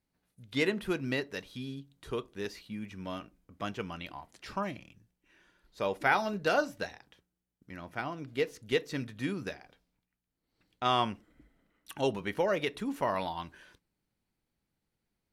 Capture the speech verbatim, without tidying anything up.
get him to admit that he took this huge mon- bunch of money off the train. So Fallon does that. You know, Fallon gets gets him to do that. Um, oh, but before I get too far along,